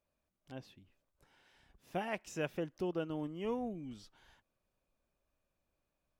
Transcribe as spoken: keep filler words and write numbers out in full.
À suivre. Fait que ça fait le tour de nos news.